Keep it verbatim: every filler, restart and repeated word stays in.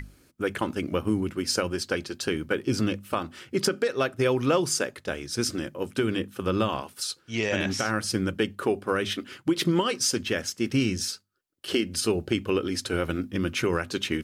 they can't think, well, who would we sell this data to? But isn't it fun? It's a bit like the old LulzSec days, isn't it, of doing it for the laughs yes. and embarrassing the big corporation, which might suggest it is kids or people at least who have an immature attitude